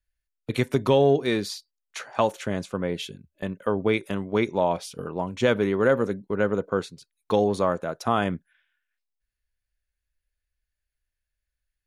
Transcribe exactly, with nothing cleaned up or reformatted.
Like if the goal is tr- health transformation and or weight and weight loss or longevity or whatever the whatever the person's goals are at that time,